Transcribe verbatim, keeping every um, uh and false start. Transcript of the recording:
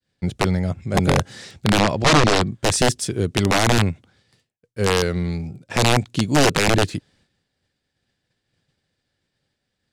indspilninger. Men, okay. øh, men den oprindelige bassist, øh, Bill Wyman, øh, han gik ud af bandet